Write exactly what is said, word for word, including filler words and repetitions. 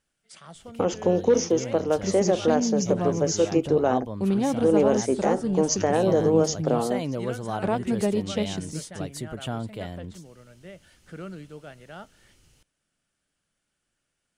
Els concursos per l'accés a places de professor titular d'universitat constaran de dues proves.